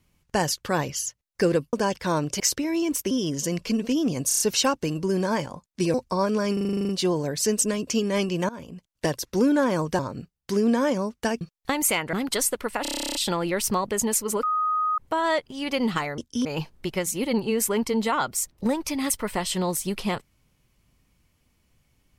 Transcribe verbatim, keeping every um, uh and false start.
Best price. Go to Bluenile dot com to experience the ease and convenience of shopping Blue Nile, the online jeweler since nineteen ninety-nine. That's Blue Nile dot com. Blue Nile dot com. I'm Sandra. I'm just the professional your small business was looking for. But you didn't hire me because you didn't use LinkedIn Jobs. LinkedIn has professionals you can't